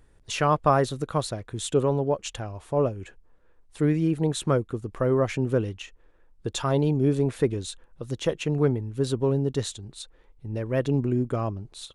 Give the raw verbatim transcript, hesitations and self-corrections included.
The sharp eyes of the Cossack who stood on the watchtower followed, through the evening smoke of the pro-Russian village, the tiny moving figures of the Chechen women visible in the distance in their red and blue garments.